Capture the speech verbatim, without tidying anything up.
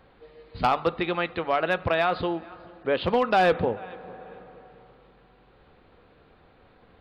സാമ്പത്തികമായിട്ട് വളരെ പ്രയാസവും വിഷമവും ഉണ്ടായപ്പോൾ